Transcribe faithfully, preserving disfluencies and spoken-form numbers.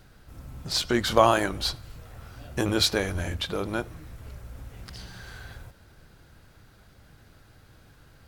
It speaks volumes in this day and age, doesn't it?